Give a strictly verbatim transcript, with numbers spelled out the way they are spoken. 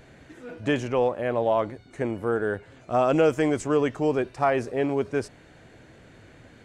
digital analog converter. Uh, another thing that's really cool that ties in with this